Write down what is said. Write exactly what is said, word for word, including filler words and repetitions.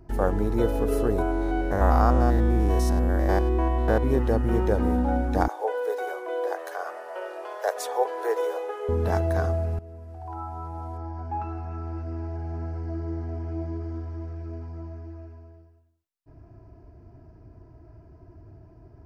for our media for free at our online media center at w w w dot hope video dot com. That's hope video dot com.